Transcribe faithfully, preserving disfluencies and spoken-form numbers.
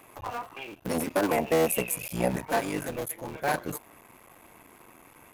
Principalmente se exigían detalles de los contratos